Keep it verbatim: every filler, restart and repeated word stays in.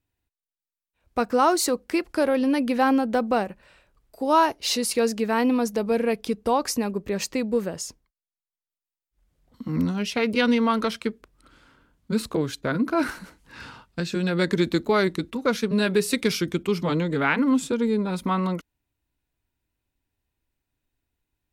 Paklausiau, kaip Karolina gyvena dabar, kuo šis jos gyvenimas dabar yra kitoks negu prieš tai buvęs. Na, šiai dienai man kažkaip visko užtenka. Aš jau nebekritikuoju kitų, kažkaip nebesikišu kitų žmonių gyvenimus irgi, nes man